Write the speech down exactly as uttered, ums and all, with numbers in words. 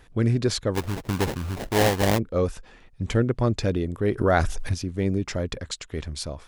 when he discovered his condition, he swore a wrong oath and turned upon Teddy in great wrath as he vainly tried to extricate himself.